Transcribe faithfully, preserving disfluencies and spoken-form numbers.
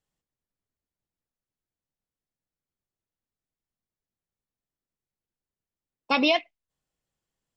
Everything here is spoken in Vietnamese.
Ta biết.